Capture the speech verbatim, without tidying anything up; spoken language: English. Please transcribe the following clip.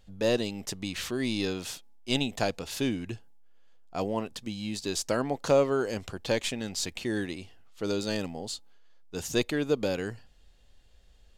bedding to be free of any type of food. I want it to be used as thermal cover and protection and security for those animals. The thicker the better.